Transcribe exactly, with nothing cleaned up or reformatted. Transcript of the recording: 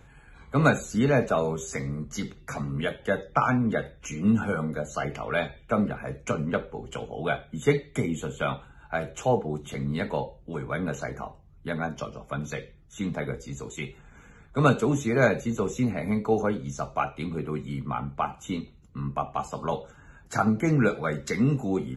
咁啊，市咧就承接琴日嘅單日轉向嘅勢頭咧，今日係進一步做好嘅，而且技術上係初步呈現一個回穩嘅勢頭。一陣間再作分析，先睇個指數先。咁啊，早市咧指數先輕輕高開二十八點，去到二萬八千五百八十六，曾經略為整固而